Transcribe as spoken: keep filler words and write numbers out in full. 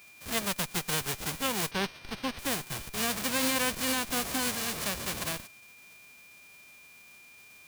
Trzeba takich robić w domu, to jest tylko święta. No gdyby nie rodzina, to sądzę, że trzeba się brać.